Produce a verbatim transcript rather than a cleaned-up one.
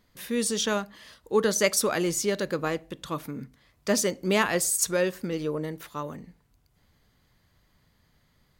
physischer oder sexualisierter Gewalt betroffen. Das sind mehr als zwölf Millionen Frauen.